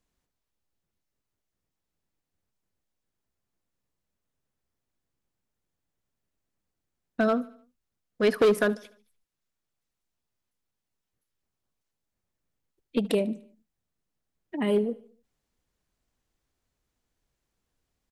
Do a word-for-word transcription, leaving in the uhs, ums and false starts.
اه، ويدخل يصلي. الجامع. ايوه.